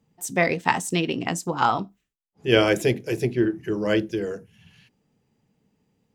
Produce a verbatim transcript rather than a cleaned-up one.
It's very fascinating as well. Yeah, I think I think you're you're right there.